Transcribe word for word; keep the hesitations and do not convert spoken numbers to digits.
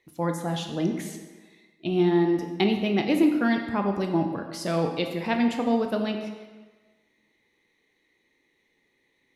forward slash links. And anything that isn't current probably won't work. So if you're having trouble with a link,